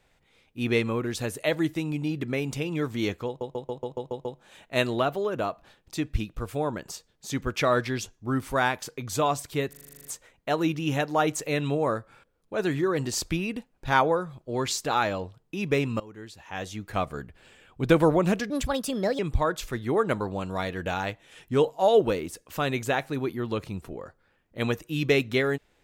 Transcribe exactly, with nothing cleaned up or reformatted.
eBay Motors has everything you need to maintain your vehicle and level it up to peak performance. Superchargers, roof racks, exhaust kits, L E D headlights, and more. Whether you're into speed, power, or style, eBay Motors has you covered. With over one hundred twenty-two million parts for your number one ride or die, you'll always find exactly what you're looking for. And with eBay Guarantee,